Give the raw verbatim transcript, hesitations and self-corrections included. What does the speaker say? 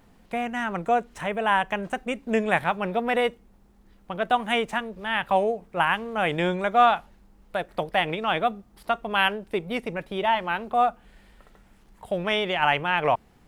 แก้หน้ามันก็ใช้เวลากันสักนิดนึงแหละครับมันก็ไม่ได้มันก็ต้องให้ช่างหน้าเขาล้างหน่อยนึงแล้วก็แต่ตกแต่งนิดหน่อยก็สักประมาณ สิบถึงยี่สิบ นาทีได้มั้งก็คงไม่ได้อะไรมากหรอก